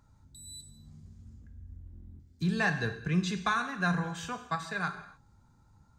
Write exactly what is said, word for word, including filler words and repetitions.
Il L E D principale dal rosso passerà